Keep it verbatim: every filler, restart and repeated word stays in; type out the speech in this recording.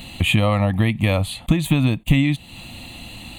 show and our great guests, please visit K U